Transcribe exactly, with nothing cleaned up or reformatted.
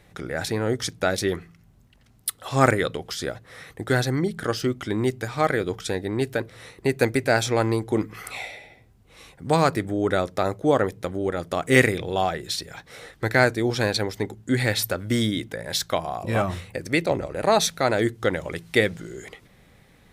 ja siinä on yksittäisiä harjoituksia, niin kyllähän se mikrosyklin, niiden harjoituksienkin, niiden, niiden pitäisi olla niin kuin vaativuudeltaan, kuormittavuudeltaan erilaisia. Mä käytin usein semmoista niin kuin yhdestä viiteen skaalaa, että vitonen oli raskaana ja ykkönen oli kevyin.